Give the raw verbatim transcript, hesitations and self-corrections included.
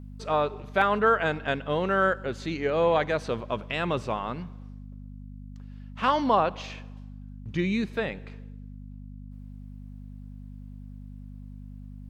uh, founder and, and owner, uh, C E O, I guess, of, of Amazon. How much do you think